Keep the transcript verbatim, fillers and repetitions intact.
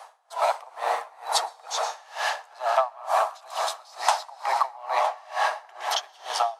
jsme proměnili něco úplně se nezahrávali, protože jsme si zkomplikovali v druhé třetině zápasu.